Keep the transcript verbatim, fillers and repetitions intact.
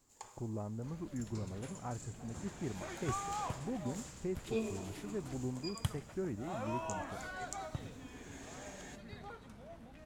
Kullandığımız uygulamaların arkasındaki firma Facebook. Bugün Facebook kuruluşu ve bulunduğu sektör ile ilgili konuşalım.